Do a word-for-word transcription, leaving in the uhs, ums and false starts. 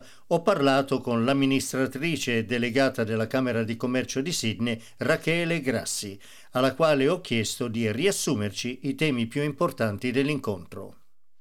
ho parlato con l'amministratrice e delegata della Camera di Commercio di Sydney, Rachele Grassi, alla quale ho chiesto di riassumerci i temi più importanti dell'incontro.